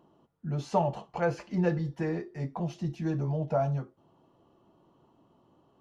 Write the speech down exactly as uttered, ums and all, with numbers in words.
Le centre, presque inhabité, est constitué de montagnes.